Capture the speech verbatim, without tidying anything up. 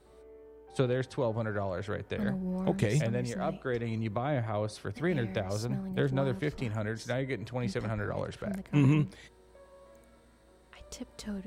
So there's twelve hundred dollars right there. Okay. And then you're upgrading and you buy a house for three hundred thousand dollars. There's another fifteen hundred dollars. So now you're getting twenty-seven hundred dollars back. Mm-hmm. I tiptoed